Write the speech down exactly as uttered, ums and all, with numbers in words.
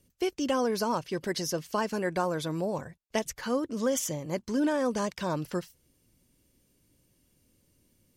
fifty dollars off your purchase of five hundred dollars or more. That's code LISTEN at Blue Nile dot com for